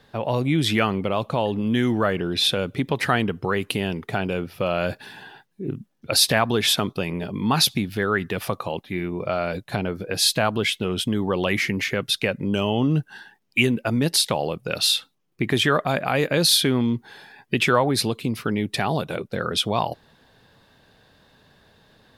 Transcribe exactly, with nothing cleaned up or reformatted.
I'll use young, but I'll call new writers, uh, people trying to break in, kind of uh, establish something, must be very difficult. You uh, kind of establish those new relationships, get known in amidst all of this, because you're. I, I assume that you're always looking for new talent out there as well.